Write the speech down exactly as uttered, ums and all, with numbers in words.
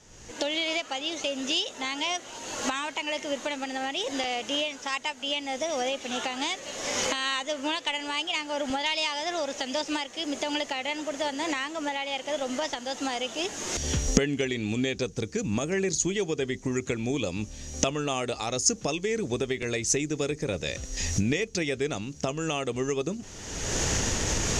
தொழிலை பதிவு செஞ்சு நாங்கள் மாவட்டங்களுக்கு விற்பனை பண்ணுற மாதிரி இந்த டிஎன் ஸ்டார்ட் அப் டிஎன் வந்து உதவி பண்ணியிருக்காங்க. அது மூலம் கடன் வாங்கி நாங்கள் ஒரு முதலாளி ஆகிறது ஒரு சந்தோஷமாக இருக்குது. மித்தவங்களுக்கு கடன் கொடுத்து வந்தால் நாங்கள் முதலாளியாக இருக்கிறது ரொம்ப சந்தோஷமாக இருக்குது. பெண்களின் முன்னேற்றத்திற்கு மகளிர் சுய உதவி குழுக்கள் மூலம் தமிழ்நாடு அரசு பல்வேறு உதவிகளை செய்து வருகிறது. நேற்றைய தினம் தமிழ்நாடு முழுவதும்